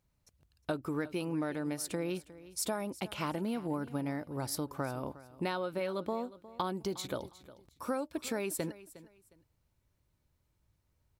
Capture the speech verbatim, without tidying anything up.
A gripping murder mystery starring Academy Award winner Russell Crowe. Now available on digital. Crowe portrays an